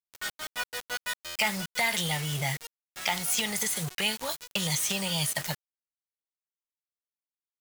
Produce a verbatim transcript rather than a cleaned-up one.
Cantar la vida. Canciones de Sempegua en la Ciénega de Zapata.